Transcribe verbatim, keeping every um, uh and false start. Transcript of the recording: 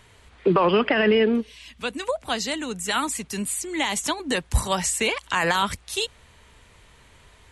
Bonjour Caroline. Votre nouveau projet, l'audience, c'est une simulation de procès. Alors, qui